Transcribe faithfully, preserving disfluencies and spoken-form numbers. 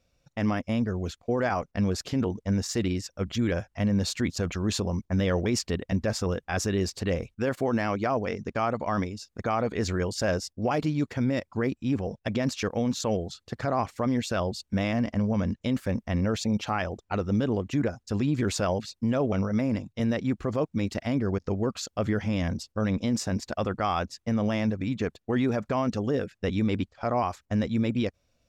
And my anger was poured out and was kindled in the cities of Judah and in the streets of Jerusalem, and they are wasted and desolate as it is today. Therefore now Yahweh, the God of armies, the God of Israel, says, why do you commit great evil against your own souls, to cut off from yourselves man and woman, infant and nursing child, out of the middle of Judah, to leave yourselves no one remaining, in that you provoke me to anger with the works of your hands, burning incense to other gods in the land of Egypt, where you have gone to live, that you may be cut off, and that you may be a